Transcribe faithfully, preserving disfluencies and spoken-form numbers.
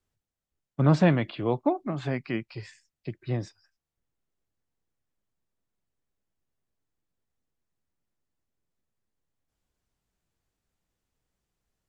O no sé, ¿me equivoco? No sé, ¿qué, qué, qué piensas?